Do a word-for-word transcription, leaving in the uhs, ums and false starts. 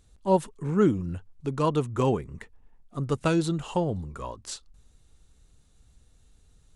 of Rune, the god of going, and the thousand home gods.